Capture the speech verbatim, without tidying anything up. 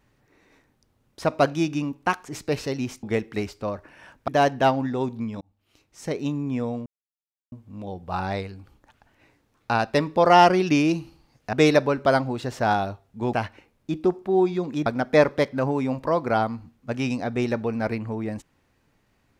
sa pagiging tax specialist Google Play Store. Pada-download nyo sa inyong mobile. Uh, temporarily, available pa lang ho siya sa Google. Ito po yung, pag na-perfect na ho yung program, magiging available na rin ho yan